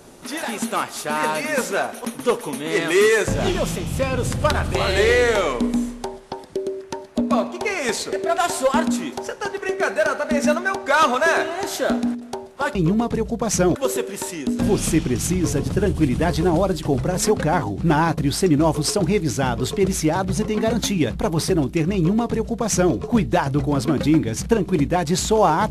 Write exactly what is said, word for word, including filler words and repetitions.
Aqui estão as chaves. Beleza. Documentos. Beleza. E meus sinceros parabéns. Valeu. Opa, o que, que é isso? É pra dar sorte. Você tá de brincadeira, tá vencendo meu carro, né? Deixa. Nenhuma preocupação. Você precisa. Você precisa de tranquilidade na hora de comprar seu carro. Na Atrio, seminovos são revisados, periciados e tem garantia, para você não ter nenhuma preocupação. Cuidado com as mandingas. Tranquilidade só a Atrio.